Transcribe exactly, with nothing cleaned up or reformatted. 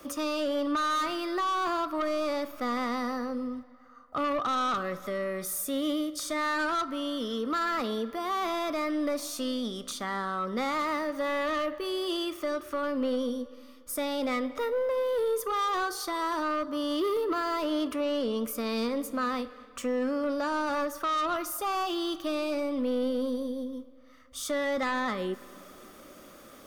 Contain my love with them. O Arthur's seat shall be my bed, and the sheet shall never be filled for me. Saint Anthony's well shall be my drink, since my true love's forsaken me. Should I